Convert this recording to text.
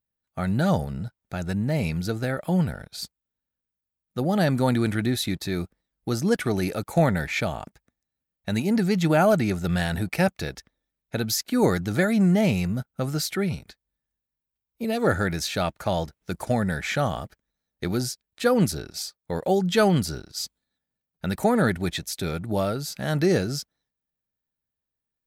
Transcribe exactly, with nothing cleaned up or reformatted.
are known by the names of their owners. The one I am going to introduce you to was literally a corner shop, and the individuality of the man who kept it had obscured the very name of the street. He never heard his shop called the Corner Shop. It was Jones's, or Old Jones's, and the corner at which it stood was, and is,